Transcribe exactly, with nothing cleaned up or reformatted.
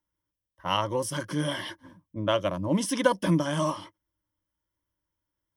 タゴサク、だから飲みすぎだってんだよ。